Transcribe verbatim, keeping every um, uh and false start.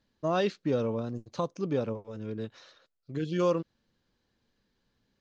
Naif bir araba, hani tatlı bir araba, hani öyle gözü yormuyor.